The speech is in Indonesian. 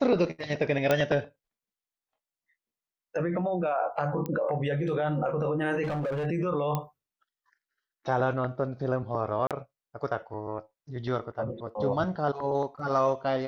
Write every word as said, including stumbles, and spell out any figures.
Seru tuh kayaknya tuh kedengarannya tuh. Tapi kamu nggak takut, nggak fobia gitu kan? Aku takutnya nanti kamu nggak bisa tidur loh. Kalau nonton film horor, aku takut. Jujur aku takut. Cuman kalau kalau kayak